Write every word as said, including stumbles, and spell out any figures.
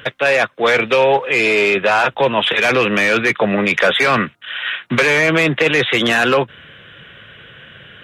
Está de acuerdo eh, da a conocer a los medios de comunicación. Brevemente les señalo